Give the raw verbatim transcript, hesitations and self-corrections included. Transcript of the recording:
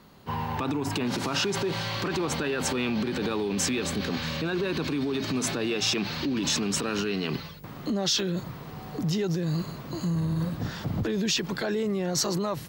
Подростки-антифашисты противостоят своим бритоголовым сверстникам. Иногда это приводит к настоящим уличным сражениям. Наши деды, предыдущее поколение, осознав